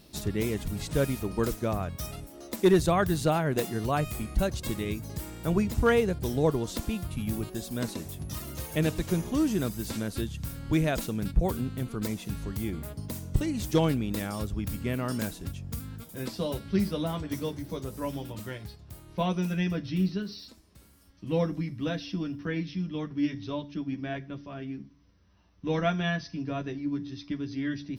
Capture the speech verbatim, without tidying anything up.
today as we study the Word of God. It is our desire that your life be touched today, and we pray that the Lord will speak to you with this message. And at the conclusion of this message, we have some important information for you. Please join me now as we begin our message. And so please allow me to go before the throne room of grace. Father, in the name of Jesus, Lord, we bless you and praise you. Lord, we exalt you, we magnify you. Lord, I'm asking, God, that you would just give us ears to